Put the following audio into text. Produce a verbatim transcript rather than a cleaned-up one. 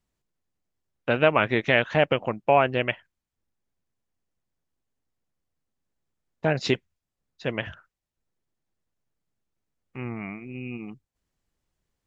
แต่ไต้หวันคือแค่แค่เป็นคนป้อนใช่ไหมสร้างชิปใช่ไหมอืมอืม